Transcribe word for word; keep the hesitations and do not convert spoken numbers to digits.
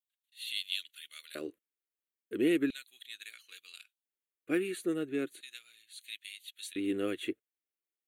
Седин прибавлял. Мебель на кухне дряхлая была. Повисла на дверце и давай скрипеть посреди ночи.